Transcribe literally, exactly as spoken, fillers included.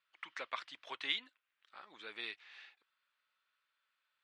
toute la partie protéines. Hein, vous avez